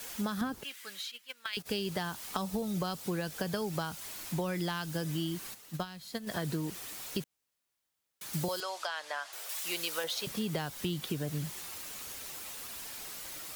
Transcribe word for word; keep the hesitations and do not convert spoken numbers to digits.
ꯃꯍꯥꯛꯀꯤ ꯄꯨꯟꯁꯤꯒꯤ ꯃꯥꯏꯀꯩꯗ ꯑꯍꯣꯡꯕ ꯄꯨꯔꯛꯀꯗꯧꯕ ꯕꯣꯔꯂꯥꯒꯒꯤ ꯚꯥꯁꯟ ꯑꯗꯨ ꯕꯣꯂꯣꯒꯥꯅ ꯌꯨꯅꯤꯚꯔꯁꯤꯇꯤꯗ ꯄꯤꯈꯤꯕꯅꯤ꯫